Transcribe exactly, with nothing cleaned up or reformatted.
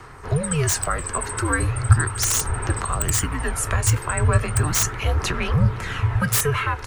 Only as part of tour groups. The policy didn't specify whether those entering would still have